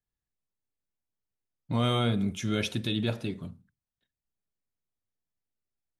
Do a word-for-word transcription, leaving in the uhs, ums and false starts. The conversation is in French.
Ouais, ouais, donc tu veux acheter ta liberté, quoi.